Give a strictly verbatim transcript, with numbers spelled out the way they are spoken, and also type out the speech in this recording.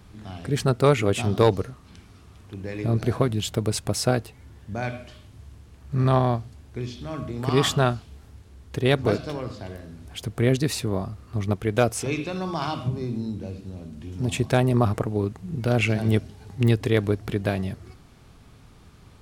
Кришна тоже очень добр. И Он приходит, чтобы спасать. Но Кришна требует, что прежде всего нужно предаться. Но Чайтанья Махапрабху даже не, не требует предания.